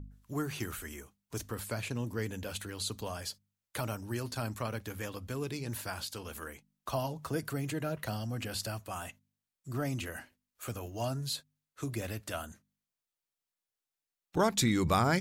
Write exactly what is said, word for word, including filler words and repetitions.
We're here for you with professional-grade industrial supplies. Count on real-time product availability and fast delivery. Call, click Grainger dot com, or just stop by. Grainger, for the ones who get it done. Brought to you by